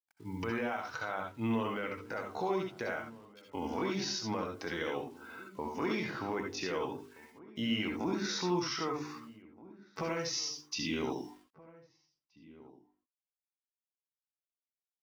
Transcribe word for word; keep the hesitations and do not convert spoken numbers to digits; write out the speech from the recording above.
Бляха номер такой-то высмотрел, выхватил и, выслушав, простил.